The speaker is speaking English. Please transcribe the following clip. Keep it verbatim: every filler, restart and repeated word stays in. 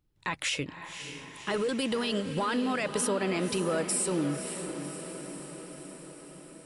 Action. I will be doing one more episode on empty words soon.